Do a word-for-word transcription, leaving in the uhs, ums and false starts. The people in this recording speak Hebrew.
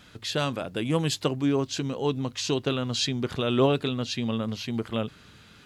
עכשיו, ועד היום יש תרבויות שמאוד מקשות על אנשים בכלל, לא רק על נשים, על אנשים בכלל.